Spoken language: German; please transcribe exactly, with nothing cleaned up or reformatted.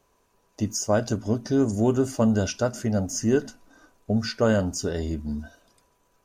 Die zweite Brücke wurde von der Stadt finanziert, um Steuern zu erheben.